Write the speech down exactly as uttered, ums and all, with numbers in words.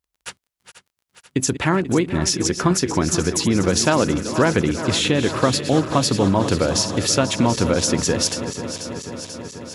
Its apparent weakness is a consequence of its universality. Gravity is shared across all possible multiverse if such multiverse exist.